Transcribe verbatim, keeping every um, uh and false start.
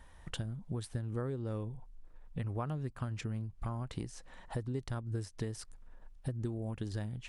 Water was then very low, and one of the conjuring parties had lit up this disc at the water's edge.